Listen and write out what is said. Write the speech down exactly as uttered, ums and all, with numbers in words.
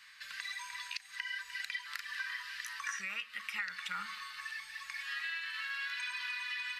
Create a character.